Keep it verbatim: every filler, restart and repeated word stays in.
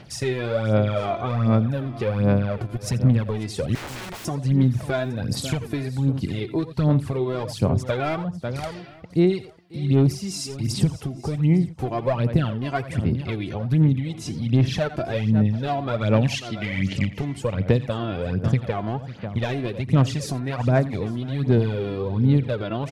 C'est euh, un homme qui a à peu près sept mille abonnés sur YouTube, cent dix mille fans sur Facebook et autant de followers sur Instagram. Et il est aussi et surtout connu pour avoir été un miraculé. Et oui, en deux mille huit, il échappe à une énorme avalanche qui lui, qui lui tombe sur la tête, hein, euh, très clairement. Il arrive à déclencher son airbag au milieu de, au milieu de l'avalanche.